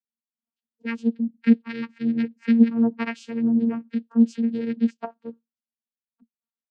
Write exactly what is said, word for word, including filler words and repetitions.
Piace tutti alla fine finivano per essere nominati consiglieri di Stato.